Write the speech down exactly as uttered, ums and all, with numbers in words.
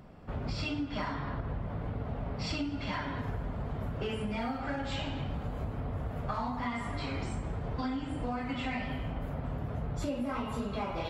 Xinpiang. Xinpiang is now approaching. All passengers, please board the train. 现在进站的